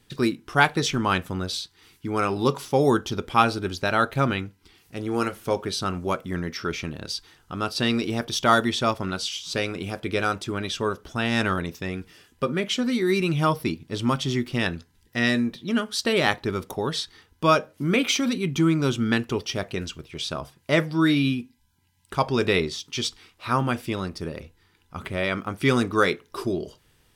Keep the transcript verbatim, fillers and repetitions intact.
Basically, practice your mindfulness. You want to look forward to the positives that are coming, and you want to focus on what your nutrition is. I'm not saying that you have to starve yourself. I'm not saying that you have to get onto any sort of plan or anything, but make sure that you're eating healthy as much as you can. And, you know, stay active, of course, but make sure that you're doing those mental check-ins with yourself every couple of days. Just, how am I feeling today? Okay, I'm, I'm feeling great. Cool.